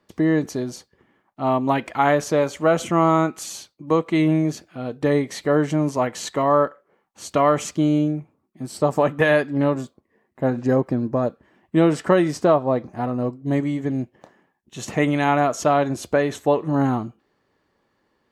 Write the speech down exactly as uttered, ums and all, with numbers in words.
experiences, um, like I S S restaurants, bookings, uh, day excursions like scar, star skiing and stuff like that. You know, just kind of joking, but you know, just crazy stuff like, I don't know, maybe even just hanging out outside in space, floating around.